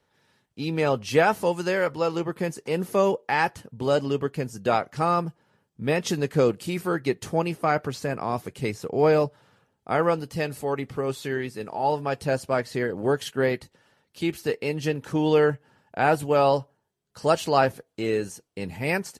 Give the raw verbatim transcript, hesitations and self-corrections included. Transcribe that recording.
Email Jeff over there at Bled Lubricants, info at bled lubricants dot com. Mention the code Kiefer, get twenty-five percent off a case of oil. I run the ten forty Pro Series in all of my test bikes here. It works great. Keeps the engine cooler as well. Clutch life is enhanced